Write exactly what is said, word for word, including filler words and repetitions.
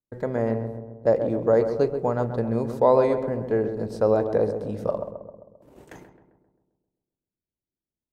recommend that you right-click one of the new Follow Your printers and select as default.